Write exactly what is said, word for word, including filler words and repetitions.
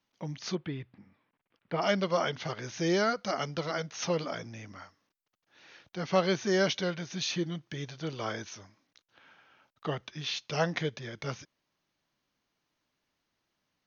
um zu beten. Der eine war ein Pharisäer, der andere ein Zolleinnehmer. Der Pharisäer stellte sich hin und betete leise. Gott, ich danke dir, dass